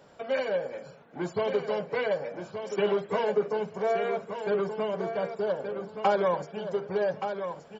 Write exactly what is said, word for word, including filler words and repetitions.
Le sang de ton père, c'est le sang de ton frère, c'est le sang de ta sœur. Alors, s'il te plaît, alors,